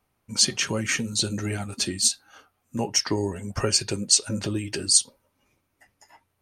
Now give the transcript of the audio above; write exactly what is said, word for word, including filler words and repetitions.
Situations and realities, not drawing presidents and leaders.